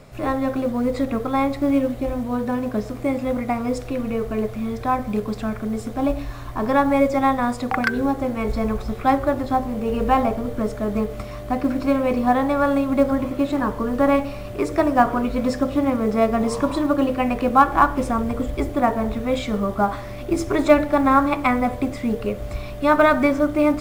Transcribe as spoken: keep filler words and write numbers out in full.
फिर आप आपके लिए बहुत अच्छे लोकल आयंस को रुपये में बहुत दानी कर सकते हैं, इसलिए टाइम वेस्ट की वीडियो कर लेते हैं स्टार्ट। वीडियो को स्टार्ट करने से पहले अगर आप मेरे चैनल आज तक पर नहीं हुआ तो मेरे चैनल को सब्सक्राइब कर दें, साथ में दिए गए बेल आइकन को प्रेस कर दें ताकि फ्यूचर में मेरी हर आने वाली नई वीडियो का नोटिफिकेशन आपको मिलता रहे। इसका लिंक आपको नीचे डिस्क्रिप्शन में मिल जाएगा। डिस्क्रिप्शन पर क्लिक करने के बाद आपके सामने कुछ इस तरह का इंटरफेस शो होगा। इस प्रोजेक्ट का नाम है एन एफ टी थ्री के। यहाँ पर आप देख सकते हैं